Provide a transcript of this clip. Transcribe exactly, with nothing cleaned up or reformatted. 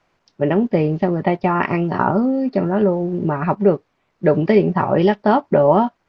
Mình đóng tiền xong người ta cho ăn ở trong đó luôn mà không được đụng tới điện thoại, laptop đồ á.